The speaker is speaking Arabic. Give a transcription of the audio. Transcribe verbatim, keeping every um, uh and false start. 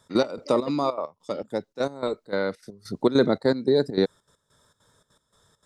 لأ، طالما خ خدتها ك ف في كل مكان ديّة هي